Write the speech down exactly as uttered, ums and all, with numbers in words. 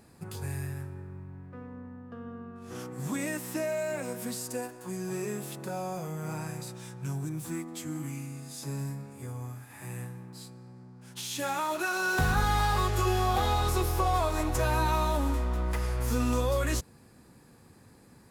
With every step we lift our eyes, knowing victory's in your hands. Shout aloud, the walls are falling down. The Lord is